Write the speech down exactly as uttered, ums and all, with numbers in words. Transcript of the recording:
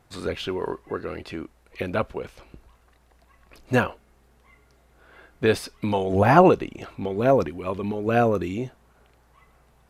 This is actually what we're going to end up with. Now, this molality, molality, well, the molality